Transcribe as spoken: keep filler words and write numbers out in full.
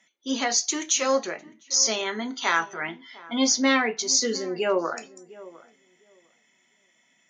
He has two children, Sam and Catherine, and is married to Susan Gilroy.